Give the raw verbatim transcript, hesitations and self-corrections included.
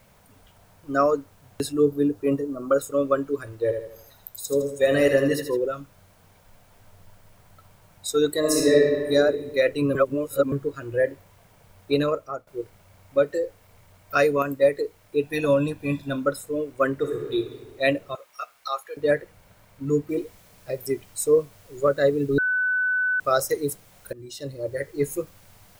Now this loop will print numbers from one to one hundred. So when I run this program, so you can see that we are getting numbers from one to one hundred in our output, but I want that it will only print numbers from one to fifty, and after that loop will exit. So what I will do is pass a if condition here, that if